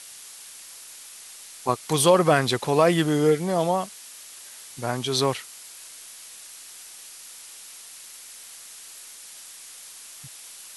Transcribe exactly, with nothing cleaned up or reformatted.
Bak bu zor bence. Kolay gibi görünüyor ama bence zor.